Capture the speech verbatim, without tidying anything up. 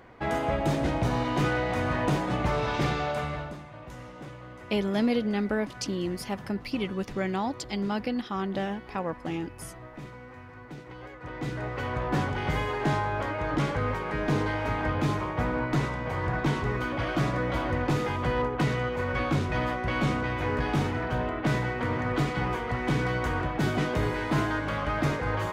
A limited number of teams have competed with Renault and Mugen Honda power plants.